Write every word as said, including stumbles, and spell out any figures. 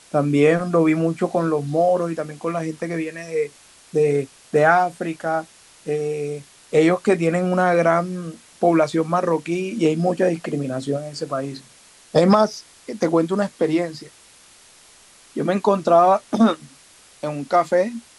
También lo vi mucho con los moros y también con la gente que viene de, de, de África. Eh, ellos que tienen una gran población marroquí y hay mucha discriminación en ese país. Es más, te cuento una experiencia. Yo me encontraba en un café